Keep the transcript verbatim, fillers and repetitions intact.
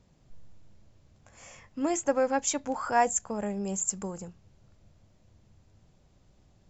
мы с тобой вообще бухать скоро вместе будем